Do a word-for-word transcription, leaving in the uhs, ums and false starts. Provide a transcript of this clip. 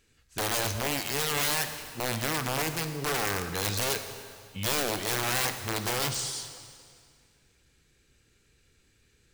that as we interact with your living word, as it, you interact with us,